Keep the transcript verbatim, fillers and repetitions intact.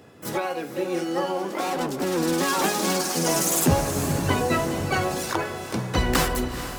Rather be alone, rather be alone.